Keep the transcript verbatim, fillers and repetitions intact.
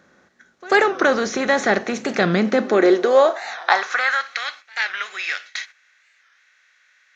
Fueron producidas artísticamente por el dúo Alfredo Toth-Pablo Guyot.